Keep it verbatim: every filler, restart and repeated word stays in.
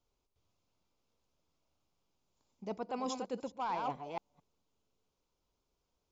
Да потому что ты тупая.